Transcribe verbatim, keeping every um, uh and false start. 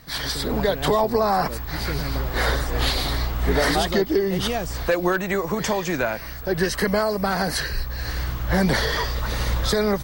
We got twelve live. Just get these. Yes. That where did you? Who told you that? They just come out of the mines and sent in a